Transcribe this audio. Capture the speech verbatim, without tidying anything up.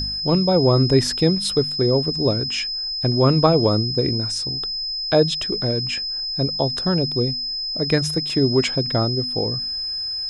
One by one they skimmed swiftly over the ledge, and one by one they nestled, edge to edge, and alternately, against the cube which had gone before.